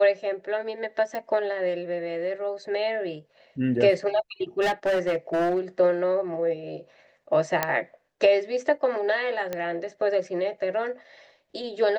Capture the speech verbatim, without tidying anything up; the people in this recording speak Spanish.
Por ejemplo, a mí me pasa con la del bebé de Rosemary, Mm, que ya. es una película, pues, de culto, ¿no? Muy o sea, que es vista como una de las grandes, pues, del cine de terror. Y yo en lo